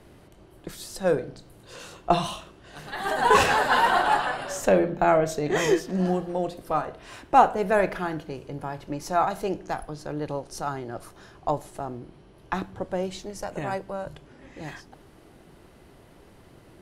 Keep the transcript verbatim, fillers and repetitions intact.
So, oh, so embarrassing. I was mortified. But they very kindly invited me. So I think that was a little sign of, of um, approbation. Is that the yeah. right word? Yes.